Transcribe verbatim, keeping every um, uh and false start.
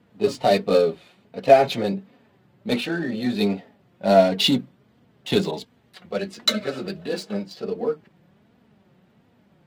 this type of attachment, make sure you're using uh, cheap chisels. But it's because of the distance to the work